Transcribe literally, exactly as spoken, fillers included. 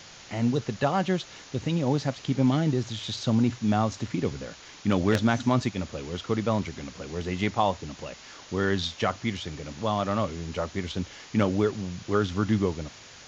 And with the Dodgers, the thing you always have to keep in mind is there's just so many mouths to feed over there. You know, where's Max Muncy going to play? Where's Cody Bellinger going to play? Where's A J Pollock going to play? Where's Jock Peterson going to? Well, I don't know. Even Jock Peterson. You know, where where's Verdugo going to